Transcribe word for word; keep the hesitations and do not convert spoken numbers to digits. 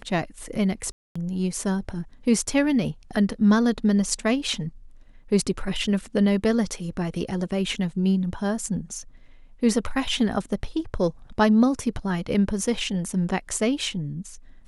subjects in explaining the usurper, whose tyranny and maladministration, whose depression of the nobility by the elevation of mean persons, whose oppression of the people by multiplied impositions and vexations,